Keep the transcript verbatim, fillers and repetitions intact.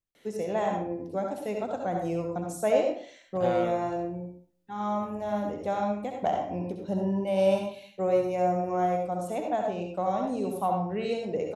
Tôi sẽ làm quán cà phê có thật là nhiều concept, rồi À, à, nó à, để cho các bạn chụp hình nè, rồi à, ngoài concept ra thì có nhiều phòng riêng để